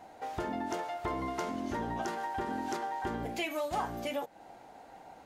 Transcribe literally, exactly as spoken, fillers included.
But they roll up. They don't.